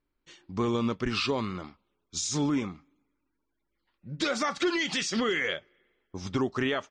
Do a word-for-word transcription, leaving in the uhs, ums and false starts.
было напряженным, злым. «Да заткнитесь вы!» Вдруг рявкнул